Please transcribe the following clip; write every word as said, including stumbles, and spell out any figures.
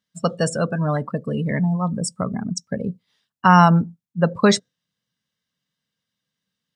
flip this open really quickly here. And I love this program. It's pretty. Um, the push